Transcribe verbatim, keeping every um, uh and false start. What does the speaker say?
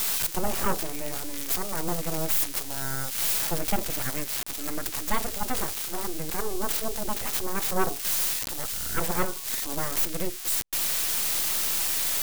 انت ما يخاف ولا يعني والله ما اقدر بس انت ما تذكرتك يا حبيبي لما تتحدث ما تفهم الواحد بيتعلم نفسه وانت بدك اصلا ما عرفت مرة ازعل وضع صدري